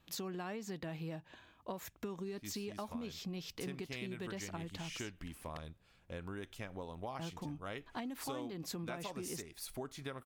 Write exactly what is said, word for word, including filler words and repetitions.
so leise daher. Oft berührt he's, sie he's auch fine. mich nicht Tim im Getriebe des Alltags. He should be fine. And Maria Cantwell in Washington, right? Eine Freundin so, zum Beispiel ist